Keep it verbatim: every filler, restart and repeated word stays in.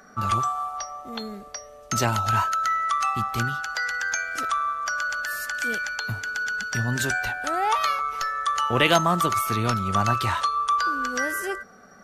だろ？うん。じゃあほら、言ってみ。好き。うん、よんじゅってん。えー、俺が満足するように言わなきゃ。